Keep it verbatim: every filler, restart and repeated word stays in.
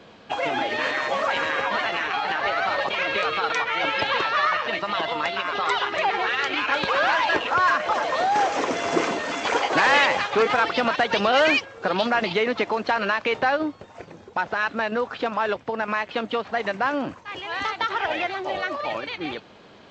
ជួយប្រាប់ខ្ញុំបន្តិចទៅមើលក្រមុំដែលនិយាយនោះជាកូនចៅនរណាគេទៅបើស្អាតមែននោះខ្ញុំឲ្យលោកពុកណែម៉ែខ្ញុំចូលស្ដីដណ្ដឹង